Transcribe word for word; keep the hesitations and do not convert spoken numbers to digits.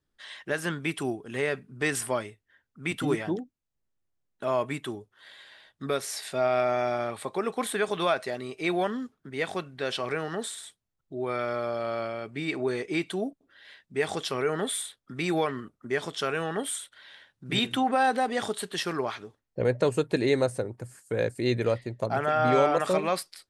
لازم بي اتنين اللي هي بيز فاي، بي بي اتنين يعني. اتنين. اه بي اتنين. بس ف... فكل كورس بياخد وقت يعني. إيه وان بياخد شهرين ونص، و بي و إيه اتنين بياخد شهرين ونص، بي ون بياخد شهرين ونص، بي مم. اتنين بقى ده بياخد ست شهور لوحده. طب انت وصلت لايه مثلا؟ انت في في ايه دلوقتي؟ انت عديت البي واحد انا انا مثلا؟ خلصت